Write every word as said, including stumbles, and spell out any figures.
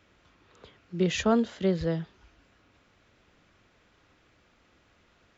бишон фризе